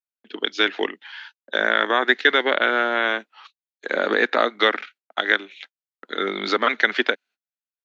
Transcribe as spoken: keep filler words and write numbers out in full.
بقت زي الفل. آه بعد كده بقى آه بقيت أجر عجل. آه زمان كان في